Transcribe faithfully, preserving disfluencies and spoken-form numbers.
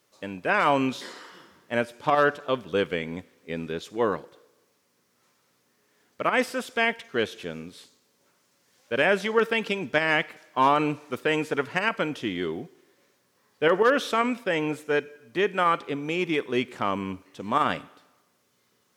and downs, and it's part of living in this world. But I suspect, Christians, that as you were thinking back on the things that have happened to you, there were some things that did not immediately come to mind.